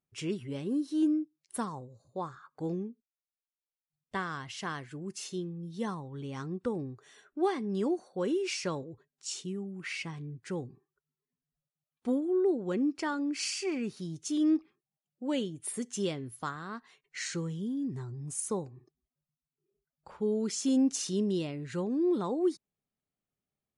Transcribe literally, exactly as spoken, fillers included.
执元阴造化功。大厦如倾耀梁栋，万牛回首秋山重。不录文章事已经，为此减罚谁能颂？苦心岂免荣蝼